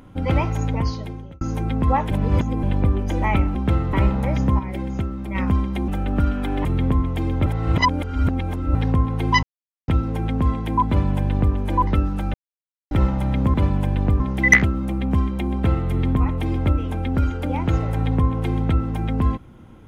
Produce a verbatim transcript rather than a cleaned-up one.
The next question is, what is the negative style? Timer starts now. What do you think is the answer?